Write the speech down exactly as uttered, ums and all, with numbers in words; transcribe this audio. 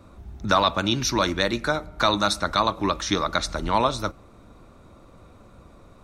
De la península Ibèrica cal destacar la col·lecció de castanyoles de